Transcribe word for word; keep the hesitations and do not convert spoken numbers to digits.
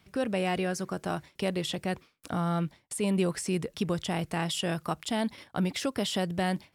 Körbejárja azokat a kérdéseket a szén-dioxid kibocsátás kapcsán, amik sok esetben